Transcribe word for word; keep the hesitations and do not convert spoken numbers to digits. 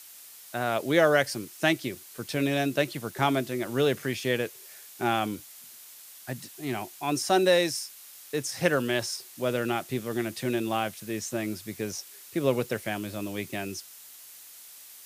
Uh, We Are Wrexham, thank you for tuning in. Thank you for commenting. I really appreciate it. Um, I, you know, on Sundays, it's hit or miss whether or not people are going to tune in live to these things because people are with their families on the weekends.